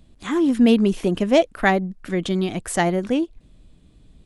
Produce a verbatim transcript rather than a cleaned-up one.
"Now you've made me think of it," cried Virginia excitedly.